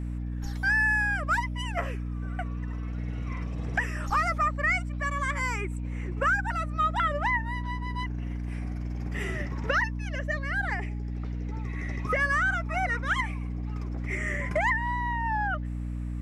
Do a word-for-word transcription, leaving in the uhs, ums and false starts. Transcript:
Ah, vai, filha! Olha pra frente, Perola Reis! Vai, Balanço Malvado! Vai, vai, vai, vai! Vai, filha, acelera! Acelera, filha, vai!